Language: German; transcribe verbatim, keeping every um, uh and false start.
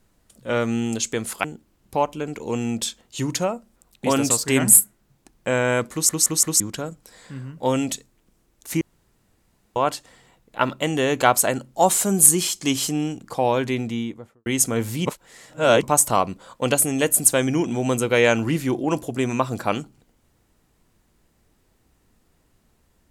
Ähm, das Spiel im Freien Portland und Utah. Wie ist und das ausgegangen? Dem äh, plus, plus, plus, plus Utah. Mhm. Und viel dort. Am Ende gab es einen offensichtlichen Call, den die Referees mal wieder äh, gepasst haben. Und das in den letzten zwei Minuten, wo man sogar ja ein Review ohne Probleme machen kann.